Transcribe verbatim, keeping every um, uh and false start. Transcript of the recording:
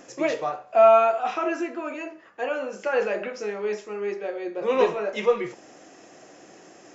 Wait, uh, how does it go again? I know the start is like grips on your waist, front waist, back waist, but no, no, before that even before